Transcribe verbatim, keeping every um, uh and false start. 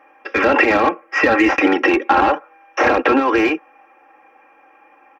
vingt et un, service limité à Saint-Honoré.